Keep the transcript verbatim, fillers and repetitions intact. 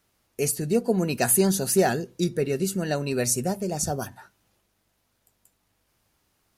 Estudió Comunicación Social y Periodismo en la Universidad de La Sabana.